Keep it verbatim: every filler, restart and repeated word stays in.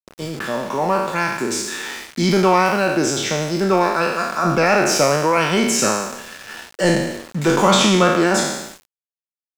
you know, grow my practice, even though I haven't had business training, even though I, I, I'm bad at selling or I hate selling. And the question you might be asking,